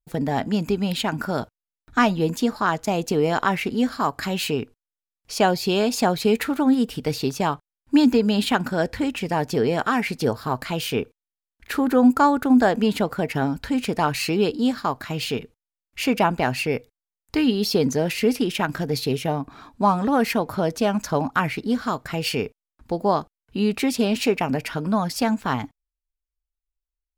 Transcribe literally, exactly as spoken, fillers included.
分的面对面上课，按原计划在九月二十一号开始。小学、小学初中一体的学校面对面上课推迟到九月二十九号开始，初中、高中的面授课程推迟到十月一号开始。市长表示，对于选择实体上课的学生，网络授课将从二十一号开始。不过，与之前市长的承诺相反，